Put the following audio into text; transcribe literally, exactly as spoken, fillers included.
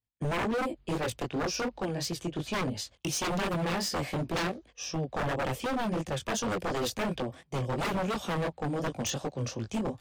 noble y respetuoso con las instituciones, y siendo además ejemplar su colaboración en el traspaso de poderes tanto del gobierno riojano como del Consejo Consultivo,